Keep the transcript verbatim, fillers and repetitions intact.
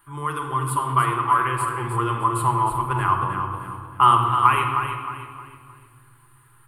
more than one song by an artist or more than one song off of an album. Um, I, I